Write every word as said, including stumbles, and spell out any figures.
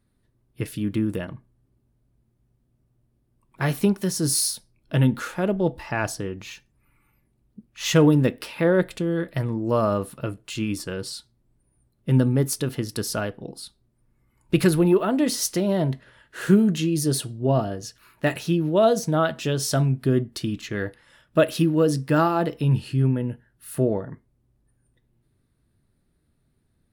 if you do them. I think this is an incredible passage showing the character and love of Jesus in the midst of his disciples. Because when you understand who Jesus was, that he was not just some good teacher, but he was God in human form.